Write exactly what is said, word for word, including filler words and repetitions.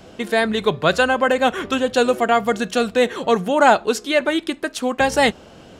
Family को बचाना पड़ेगा। तो चलो फटाफट से चलते। और वो रहा उसकी यार भाई कितना छोटा सा है,